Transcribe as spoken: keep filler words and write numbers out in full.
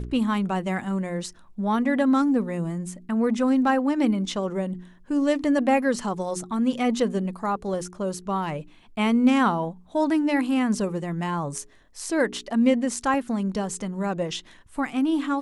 behind by their owners, wandered among the ruins and were joined by women and children who lived in the beggars' hovels on the edge of the necropolis close by, and now, holding their hands over their mouths, searched amid the stifling dust and rubbish for any house